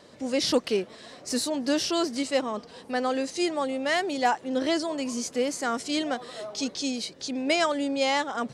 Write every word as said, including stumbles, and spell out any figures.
pouvait choquer. Ce sont deux choses différentes. Maintenant, le film en lui-même, il a une raison d'exister. C'est un film qui, qui, qui met en lumière un